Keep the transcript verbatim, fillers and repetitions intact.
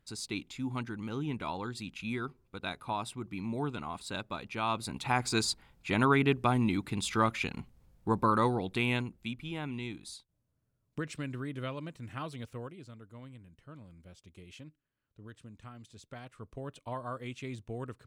the state two hundred million dollars each year, but that cost would be more than offset by jobs and taxes generated by new construction. Roberto Roldan, V P M News. Richmond Redevelopment and Housing Authority is undergoing an internal investigation. The Richmond Times-Dispatch reports R R H A's Board of